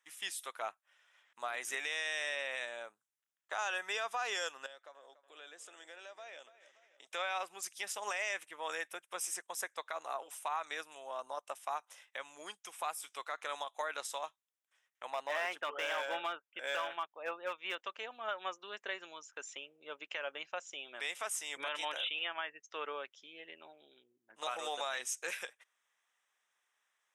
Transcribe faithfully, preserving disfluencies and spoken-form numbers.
difícil tocar. Mas ele é... Cara, é meio havaiano, né? O ukulele, se eu não me engano, ele é havaiano. Então as musiquinhas são leves, que vão, né? Então, tipo assim, você consegue tocar o Fá mesmo, a nota Fá. É muito fácil de tocar, porque ela é uma corda só. É uma nota, é, então tipo, tem é, algumas que é... são uma... Eu, eu vi, eu toquei uma, umas duas, três músicas assim, e eu vi que era bem facinho mesmo. Bem facinho. Meu irmão tá... tinha, mas estourou aqui, ele não... Não arrumou mais.